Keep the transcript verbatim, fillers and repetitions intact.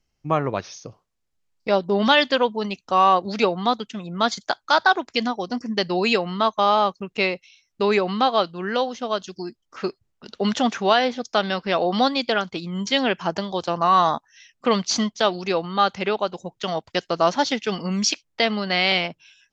정말로 맛있어. 야, 너 말 들어보니까 우리 엄마도 좀 입맛이 따, 까다롭긴 하거든. 근데 너희 엄마가 그렇게 너희 엄마가 놀러 오셔가지고 그 엄청 좋아하셨다면 그냥 어머니들한테 인증을 받은 거잖아. 그럼 진짜 우리 엄마 데려가도 걱정 없겠다. 나 사실 좀 음식 때문에